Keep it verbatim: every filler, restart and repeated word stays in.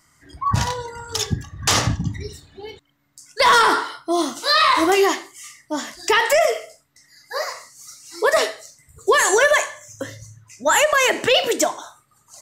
Ah! Oh, oh my god! Oh, Captain! What the? What? What am I? Why am I a baby doll?